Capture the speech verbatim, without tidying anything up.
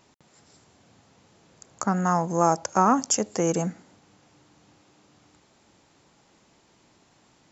канал влад а четыре